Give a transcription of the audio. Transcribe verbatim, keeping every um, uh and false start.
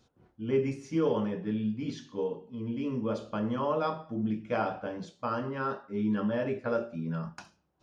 L'edizione del disco in lingua spagnola pubblicata in Spagna e in America Latina.